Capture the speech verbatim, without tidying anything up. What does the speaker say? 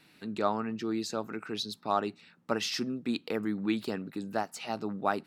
and go and enjoy yourself at a Christmas party, but it shouldn't be every weekend because that's how the weight